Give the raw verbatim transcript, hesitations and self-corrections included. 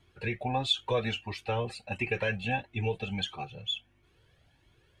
Matrícules, codis postals, etiquetatge i moltes més coses.